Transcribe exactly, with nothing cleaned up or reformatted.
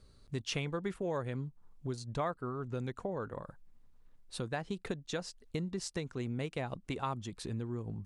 The chamber before him was darker than the corridor, so that he could just indistinctly make out the objects in the room.